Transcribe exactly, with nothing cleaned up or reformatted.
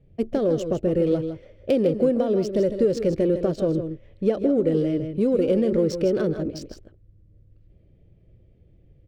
talouspaperilla ennen kuin valmistelet työskentelytason ja uudelleen juuri ennen ruiskeen antamista.